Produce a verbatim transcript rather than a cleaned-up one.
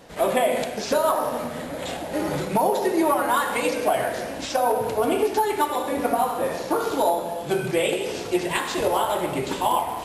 Okay, so most of you are not bass players. So let me just tell you a couple of things about this. First of all, the bass is actually a lot like a guitar.